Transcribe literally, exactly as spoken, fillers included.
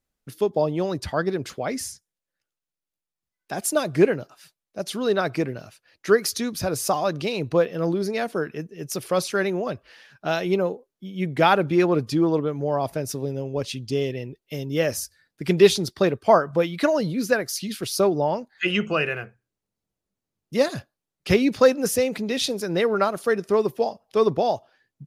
football and you only target him twice, that's not good enough. That's really not good enough. Drake Stoops had a solid game, but in a losing effort, it, it's a frustrating one. Uh, you know, you got to be able to do a little bit more offensively than what you did. And, and yes, the conditions played a part, but you can only use that excuse for so long. Hey, you played in it. Yeah. K U played in the same conditions and they were not afraid to throw the ball, throw the ball.